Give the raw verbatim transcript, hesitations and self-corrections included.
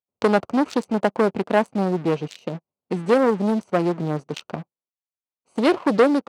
то, наткнувшись на такое прекрасное убежище, сделал в нем свое гнездышко. Сверху домик